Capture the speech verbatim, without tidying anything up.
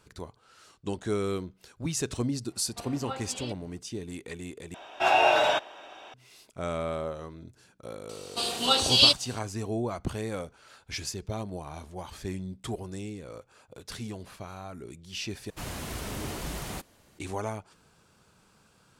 avec toi. Donc euh, oui, cette remise, de, cette remise en question dans mon métier, elle est, elle est, elle est. Euh, euh, repartir à zéro après, euh, je sais pas moi, avoir fait une tournée euh, euh, triomphale, guichet fermé. Et voilà.